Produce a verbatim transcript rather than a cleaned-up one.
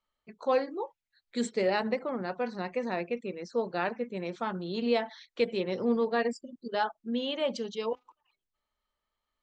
El colmo que usted ande con una persona que sabe que tiene su hogar, que tiene familia, que tiene un hogar estructurado. Mire, yo llevo